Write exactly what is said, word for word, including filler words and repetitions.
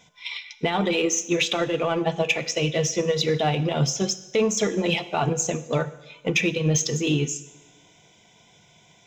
Nowadays, you're started on methotrexate as soon as you're diagnosed, so things certainly have gotten simpler in treating this disease.